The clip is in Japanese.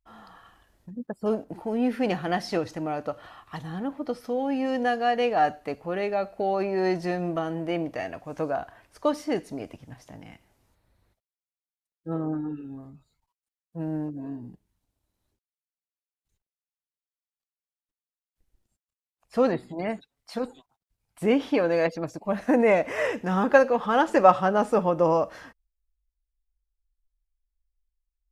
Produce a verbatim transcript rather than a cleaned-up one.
なんかそう、こういうふうに話をしてもらうと、あ、なるほど、そういう流れがあって、これがこういう順番でみたいなことが少しずつ見えてきましたね。うん。うん。そうですね。ちょっと、ぜひお願いします。これはね、なかなか話せば話すほど、